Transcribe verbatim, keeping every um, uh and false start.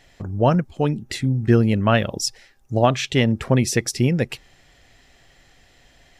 one point two billion miles. Launched in twenty sixteen, the